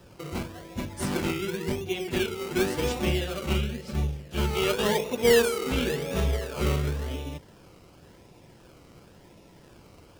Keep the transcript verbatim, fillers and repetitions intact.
Das Glück im Leben ist so spärlich, gib mir doch was mir